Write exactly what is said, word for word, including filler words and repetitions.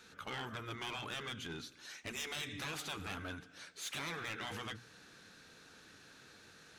carved in the metal images, and he made dust of them and scattered it over the